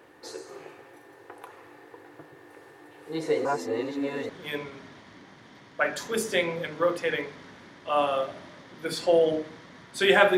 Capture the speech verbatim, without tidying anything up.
In by twisting and rotating uh, this whole, so you have the